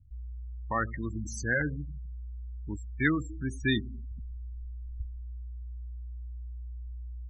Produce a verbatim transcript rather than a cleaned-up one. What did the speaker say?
para que os observe os teus preceitos.